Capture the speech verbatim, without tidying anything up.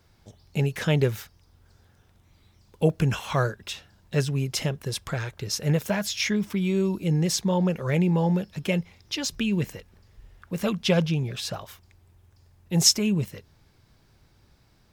any kind of open heart as we attempt this practice. And if that's true for you in this moment or any moment, again, just be with it without judging yourself and stay with it.